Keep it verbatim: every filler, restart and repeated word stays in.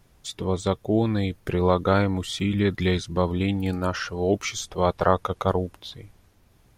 закона и прилагаем усилия для избавления нашего общества от рака коррупции.